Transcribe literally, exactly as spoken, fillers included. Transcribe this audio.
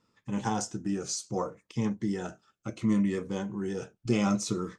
and it has to be a sport. It can't be a, a community event where you dance or